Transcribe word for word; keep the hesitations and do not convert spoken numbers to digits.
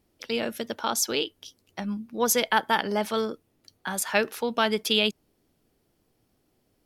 over the past week? And was it at that level as hopeful by the T A?